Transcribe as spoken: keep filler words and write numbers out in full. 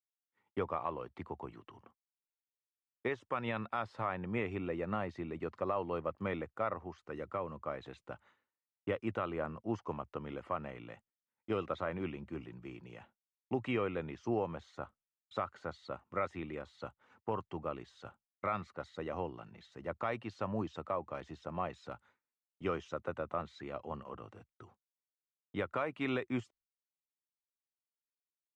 joka aloitti koko jutun. Espanjan Ashain miehille ja naisille, jotka lauloivat meille Karhusta ja Kaunokaisesta, ja Italian uskomattomille faneille, joilta sain yllin kyllin viiniä. Lukijoilleni Suomessa, Saksassa, Brasiliassa, Portugalissa, Ranskassa ja Hollannissa ja kaikissa muissa kaukaisissa maissa, joissa tätä tanssia on odotettu. Ja kaikille ystäville,